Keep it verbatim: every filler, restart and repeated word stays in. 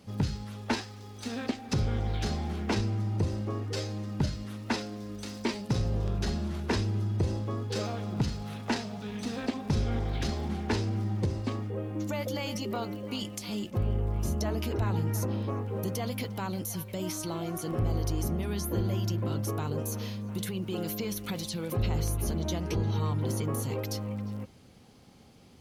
Ladybug beat tape, it's delicate balance. The delicate balance of bass lines and melodies mirrors the ladybug's balance between being a fierce predator of pests and a gentle, harmless insect.